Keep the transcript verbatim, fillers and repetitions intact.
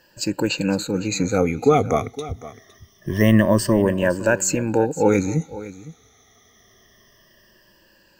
That's a question also. This is how you go about. Then also when you have that symbol always